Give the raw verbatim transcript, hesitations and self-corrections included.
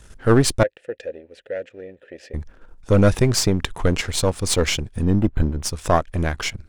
Her respect for Teddy was gradually increasing, though nothing seemed to quench her self-assertion and independence of thought and action.